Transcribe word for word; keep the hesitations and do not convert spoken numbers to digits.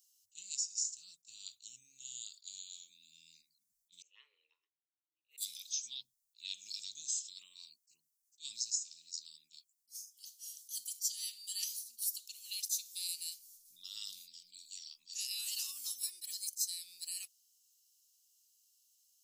E sei stata in um, Islanda. Andarci mo, ad agosto tra l'altro. Tu quando sei stata in Islanda? A dicembre, giusto per volerci bene. Mamma mia, ma eh, era o novembre o dicembre. Era...